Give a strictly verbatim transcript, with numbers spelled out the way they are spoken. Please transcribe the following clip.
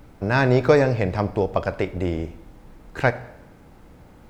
หน้านี้ก็ยังเห็นทำตัวปกติดีครับ